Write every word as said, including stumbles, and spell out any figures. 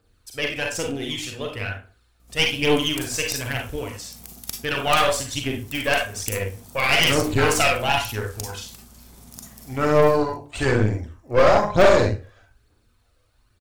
So maybe that's something that you should look at. Taking O U in six and a half points. It's been a while since you could do that in this game. Well, I guess no outside of last year, of course. No kidding. Well, hey.